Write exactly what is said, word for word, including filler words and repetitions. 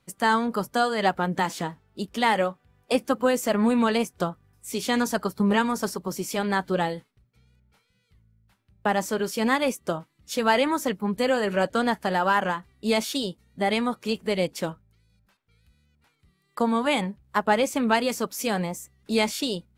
está a un costado de la pantalla. Y claro, esto puede ser muy molesto si ya nos acostumbramos a su posición natural. Para solucionar esto, llevaremos el puntero del ratón hasta la barra y allí daremos clic derecho. Como ven, aparecen varias opciones y allí